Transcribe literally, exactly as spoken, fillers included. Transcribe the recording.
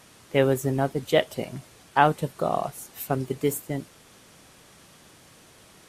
There was another jetting out of gas from the distant